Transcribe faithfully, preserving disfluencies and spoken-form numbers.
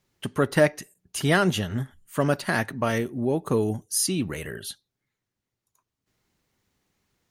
to protect Tianjin from attack by Wokou Sea raiders.